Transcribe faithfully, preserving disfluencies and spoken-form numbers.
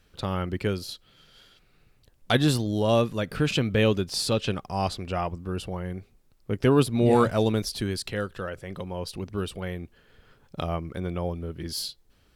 time because I just love, like, Christian Bale did such an awesome job with Bruce Wayne. Like, there was more yeah. elements to his character, I think, almost with Bruce Wayne um, in the Nolan movies.